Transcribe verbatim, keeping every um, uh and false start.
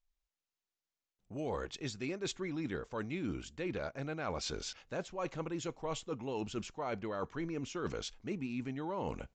Wards is the industry leader for news, data, and analysis. That's why companies across the globe subscribe to our premium service, maybe even your own.